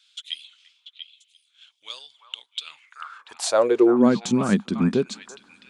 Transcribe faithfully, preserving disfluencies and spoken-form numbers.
Well, Doctor? It sounded all right tonight, didn't it?